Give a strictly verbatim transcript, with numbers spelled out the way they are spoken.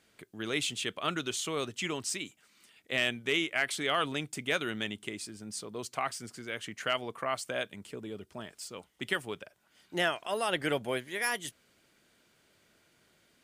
relationship under the soil that you don't see. And they actually are linked together in many cases. And so those toxins could actually travel across that and kill the other plants. So be careful with that. Now, a lot of good old boys, you gotta just